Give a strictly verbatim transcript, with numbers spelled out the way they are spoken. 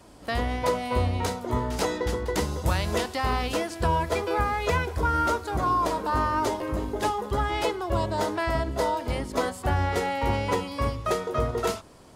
When your day is dark and grey and clouds are all about, don't blame the weatherman for his mistake.